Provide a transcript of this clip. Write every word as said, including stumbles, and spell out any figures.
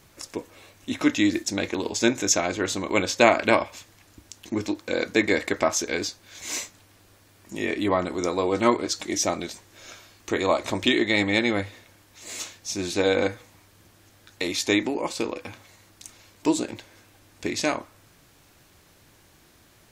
But you could use it to make a little synthesizer or something. When I started off with uh, bigger capacitors, you, you wind up with a lower note. It's, it sounded pretty like computer gamey anyway. This is uh, a stable oscillator. Buzzing. Peace out.